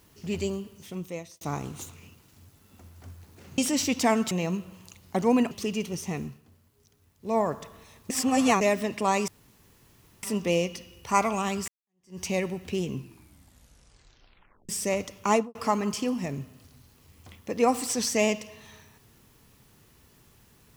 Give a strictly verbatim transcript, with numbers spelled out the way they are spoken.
reading from verse five. Jesus returned to him. A Roman pleaded with him, "Lord, this my servant lies in bed, paralyzed and in terrible pain." He said, "I will come and heal him." But the officer said,